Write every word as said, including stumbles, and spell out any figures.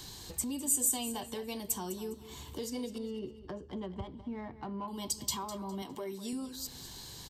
To me, this is saying that they're going to tell you there's going to be a, an event here, a moment, a tower moment, where you